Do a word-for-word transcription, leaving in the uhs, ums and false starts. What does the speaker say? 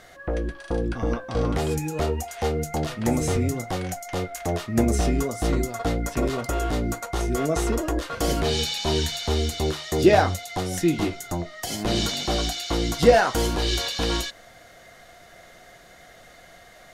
Ага, ага, сила. Нема сила. Нема сила, сила, сила. Силна сила? Yeah, Сиги. Yeah.